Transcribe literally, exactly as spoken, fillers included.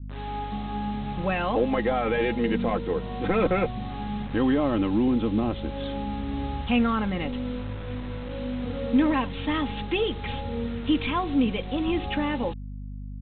Well? Oh my God, I didn't mean to talk to her. Here we are in the ruins of Gnosis. Hang on a minute. Nur Absal speaks. He tells me that in his travels,